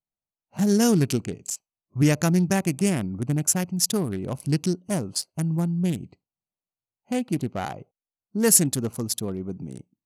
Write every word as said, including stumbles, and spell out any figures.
Hello, little kids. We are coming back again with an exciting story of little elves and one maid. Hey, Cutie Pie, listen to the full story with me.